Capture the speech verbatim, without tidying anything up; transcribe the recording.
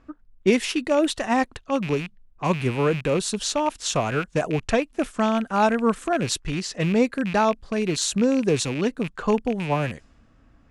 If she goes to act ugly, I'll give her a dose of soft solder that will take the frown out of her frontispiece and make her dial plate as smooth as a lick of copal varnish.